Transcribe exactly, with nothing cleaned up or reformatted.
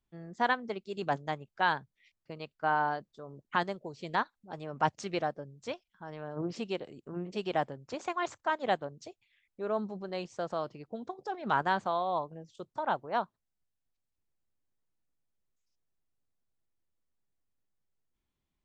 음, 사람들끼리 만나니까 그러니까 좀 가는 곳이나 아니면 맛집이라든지 아니면 음식이, 음식이라든지 생활 습관이라든지 이런 부분에 있어서 되게 공통점이 많아서 그래서 좋더라고요.